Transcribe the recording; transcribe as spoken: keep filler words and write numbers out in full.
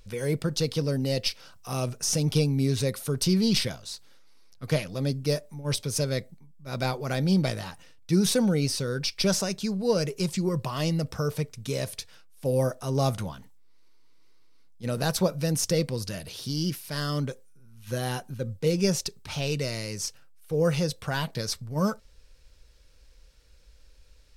very particular niche of syncing music for T V shows. Okay, let me get more specific about what I mean by that. Do some research, just like you would if you were buying the perfect gift for a loved one. You know, that's what Vince Staples did. He found that the biggest paydays for his practice weren't